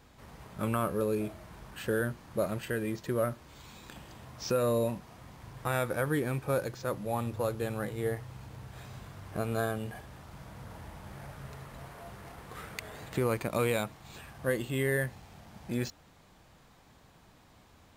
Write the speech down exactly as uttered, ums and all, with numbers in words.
I'm not really sure, but I'm sure these two are. So I have every input except one plugged in right here, and then I feel like, oh yeah, right here you